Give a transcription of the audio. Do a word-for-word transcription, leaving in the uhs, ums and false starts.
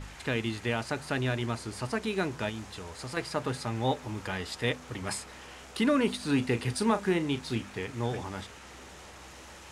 近い理事で浅草にあります佐々木眼科院長佐々木聡さんをお迎えしております。昨日に引き続いて結膜炎についてのお話、はい